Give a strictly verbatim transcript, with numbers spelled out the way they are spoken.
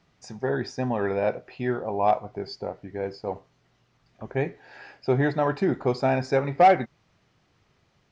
it's very similar to that. Appear a lot with this stuff, you guys. So, okay. So here's number two, cosine of seventy-five degrees.